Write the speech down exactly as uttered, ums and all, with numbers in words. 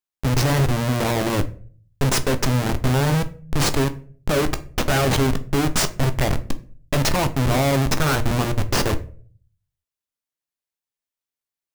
examining the artwork, inspecting the blue, pistol, coat, trousers, boots, and pants, and talking all the time among themselves.